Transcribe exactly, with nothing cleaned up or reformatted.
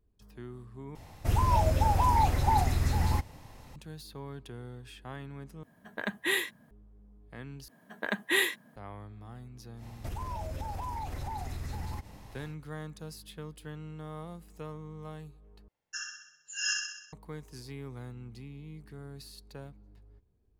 Through who disorder shine with and our minds and then grant us children of the light. Walk with zeal and eager step